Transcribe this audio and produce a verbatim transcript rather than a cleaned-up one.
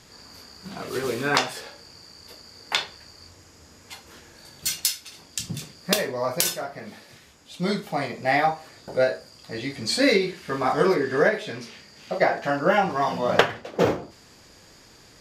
Not really nice. Okay, well I think I can smooth plane it now, but as you can see from my earlier directions, I've got it turned around the wrong way.